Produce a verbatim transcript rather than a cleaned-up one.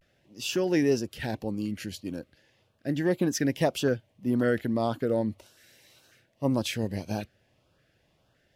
surely there's a cap on the interest in it. And do you reckon it's going to capture the American market? I'm, I'm not sure about that.